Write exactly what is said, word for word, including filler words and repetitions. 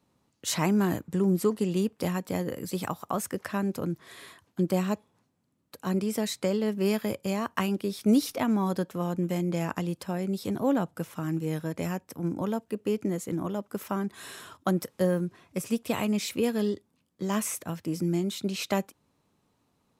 scheinbar Blum so geliebt, der hat ja sich auch ausgekannt und, und der hat an dieser Stelle wäre er eigentlich nicht ermordet worden, wenn der Ali Toi nicht in Urlaub gefahren wäre. Der hat um Urlaub gebeten, ist in Urlaub gefahren und ähm, es liegt ja eine schwere Last auf diesen Menschen. Die Stadt